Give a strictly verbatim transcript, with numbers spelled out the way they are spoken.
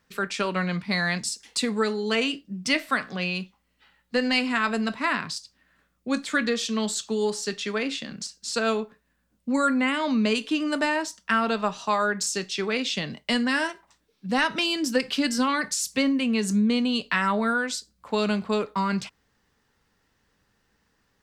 for children and parents to relate differently than they have in the past with traditional school situations. So we're now making the best out of a hard situation. And that that means that kids aren't spending as many hours, quote unquote, on